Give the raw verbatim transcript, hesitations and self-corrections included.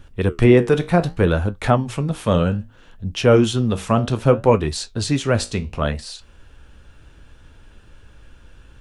It appeared that a caterpillar had come from the fern and chosen the front of her bodice as his resting place.